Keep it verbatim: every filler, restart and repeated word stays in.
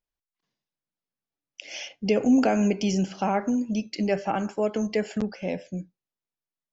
Der Umgang mit diesen Fragen liegt in der Verantwortung der Flughäfen.